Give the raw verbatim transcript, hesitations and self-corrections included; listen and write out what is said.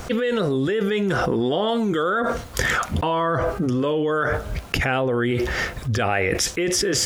even living longer are lower calorie diets. It's as